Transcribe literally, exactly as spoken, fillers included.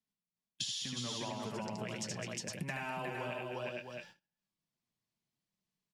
sooner rather than later. Now, uh,